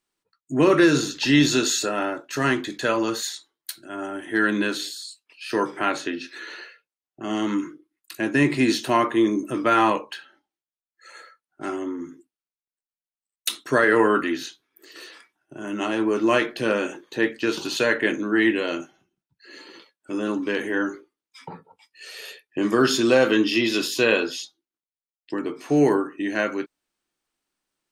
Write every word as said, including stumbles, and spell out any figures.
What is Jesus uh, trying to tell us uh, here in this short passage? Um, I think he's talking about um, priorities. And I would like to take just a second and read a, a little bit here. In verse eleven, Jesus says, "For the poor you have with